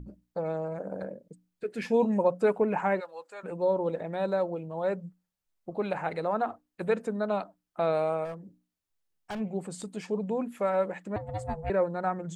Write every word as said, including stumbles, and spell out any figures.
آه، ست شهور مغطيه كل حاجه، مغطيه الايجار والعماله والمواد وكل حاجه. لو انا قدرت ان انا آه، انجو في الست شهور دول، فاحتمال بنسبه كبيره وان انا اعمل